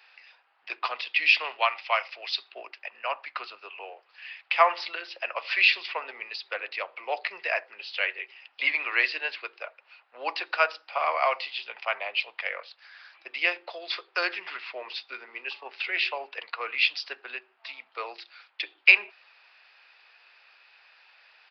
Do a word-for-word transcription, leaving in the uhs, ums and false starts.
the constitutional one fifty-four support and not because of the law. Councillors and officials from the municipality are blocking the administrator, leaving residents with the water cuts, power outages and financial chaos. The D A calls for urgent reforms to the municipal threshold and coalition stability bills to end